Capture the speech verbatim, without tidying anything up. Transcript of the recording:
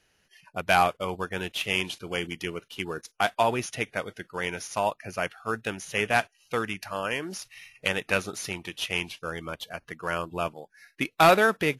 about, oh, we're going to change the way we deal with keywords. I always take that with a grain of salt because I've heard them say that thirty times, and it doesn't seem to change very much at the ground level. The other big